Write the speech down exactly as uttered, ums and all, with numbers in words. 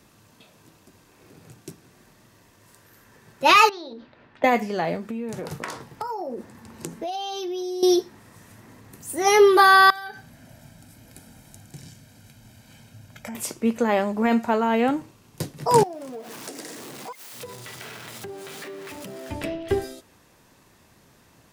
Daddy. Daddy lion, beautiful. Oh, baby Simba. That's big lion, Grandpa lion. Oh.